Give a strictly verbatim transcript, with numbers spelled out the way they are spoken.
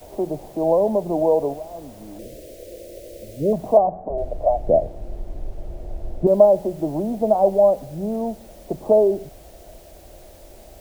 for the shalom of the world around you, you prosper in the process. Jeremiah says, the reason I want you to pray